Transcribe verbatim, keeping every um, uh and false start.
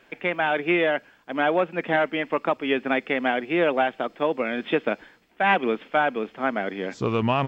I came out here. I mean, I was in the Caribbean for a couple of years, and I came out here last October, and it's just a fabulous, fabulous time out here. So the model